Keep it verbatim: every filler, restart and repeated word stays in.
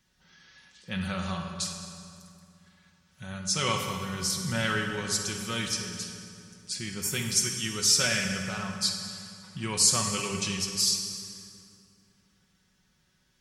in her heart. And so, our Father, as Mary was devoted to the things that you were saying about your Son, the Lord Jesus,